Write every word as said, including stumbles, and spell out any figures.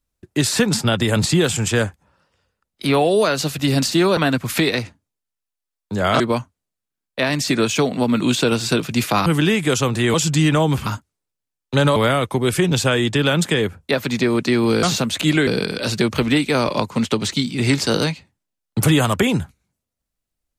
essensen af det, han siger, synes jeg. Jo, altså, fordi han siger jo, at man er på ferie. Ja. Løber. Er i en situation, hvor man udsætter sig selv for de farer. Privilegier, som det er jo også de enorme farer. Men at er at kunne befinde sig i det landskab. Ja, fordi det er jo, det er jo ja. som skiløb, altså det er jo privilegier at kunne stå på ski i det hele taget, ikke? Fordi han har ben.